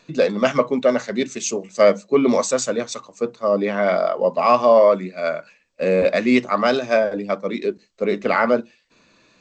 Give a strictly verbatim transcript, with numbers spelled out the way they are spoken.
لان مهما كنت انا خبير في الشغل، ففي كل مؤسسه ليها ثقافتها، ليها وضعها، ليها آلية عملها، ليها طريقه طريقه العمل.